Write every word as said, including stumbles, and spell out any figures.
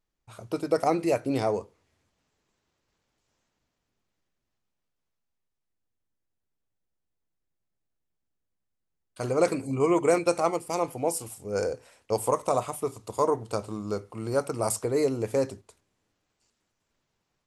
حطيت ايدك عندي هتلاقيني هوا. خلي بالك ان الهولوجرام ده اتعمل فعلا في مصر في، لو اتفرجت على حفلة التخرج بتاعت الكليات العسكرية اللي فاتت.